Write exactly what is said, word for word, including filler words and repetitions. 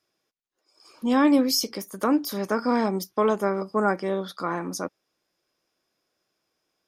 Jaani ussikeste tantsu ja tagaajamist pole ta aga kunagi elus kaema sattunud.